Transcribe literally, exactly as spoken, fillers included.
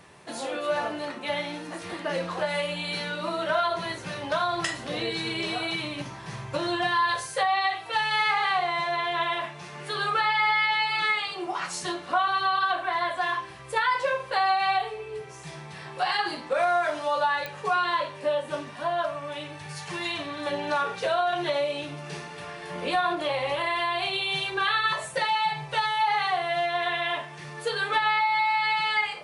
And the games they play, you would always win, always be. But I said fair to the rain, watch the pour as I touch your face. Well, it burn while I cry, cause I'm hurrying, screaming out your name, your name.